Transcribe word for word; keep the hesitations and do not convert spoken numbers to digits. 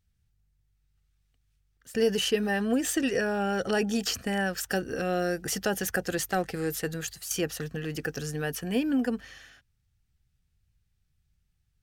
Следующая моя мысль, э, логичная, э, ситуация, с которой сталкиваются, я думаю, что все абсолютно люди, которые занимаются неймингом,